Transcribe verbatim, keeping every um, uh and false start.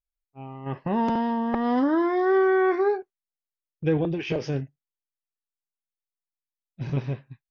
Ajá. De Wonder Chosen.